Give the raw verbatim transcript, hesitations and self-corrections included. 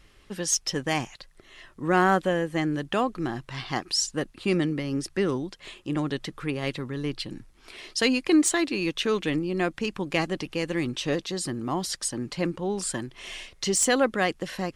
to that, rather than the dogma, perhaps, that human beings build in order to create a religion. So you can say to your children, you know, people gather together in churches and mosques and temples and to celebrate the fact